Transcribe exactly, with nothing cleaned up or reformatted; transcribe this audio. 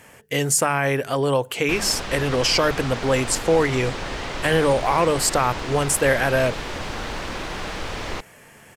inside a little case, and it'll sharpen the blades for you, and it'll auto stop once they're at a